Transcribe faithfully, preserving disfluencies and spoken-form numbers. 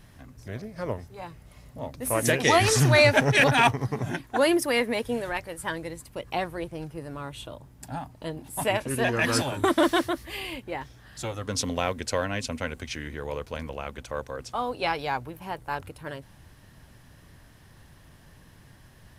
Really? How long? Yeah. Well, this is William's way of William's way of making the record sound good is to put everything through the Marshall. Oh, and so, so excellent. Yeah. So have there been some loud guitar nights? I'm trying to picture you here while they're playing the loud guitar parts. Oh yeah, yeah. We've had loud guitar nights.